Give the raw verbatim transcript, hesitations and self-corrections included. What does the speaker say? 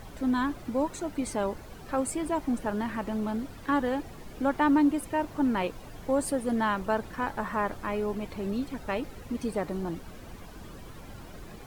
सावथुना बक्स अफिसाव खावसे जाफुंसारनो हादोंमोन आरो लता मंगेशकार खननाय ओ सजना बरखा आहार आय मेथाइनि थाखाय मिथिजादोंमोन।